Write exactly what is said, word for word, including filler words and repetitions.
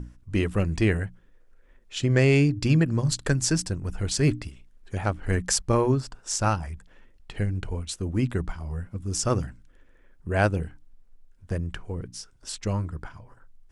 be a frontier, she may deem it most consistent with her safety to have her exposed side turned towards the weaker power of the southern, rather than towards the stronger power.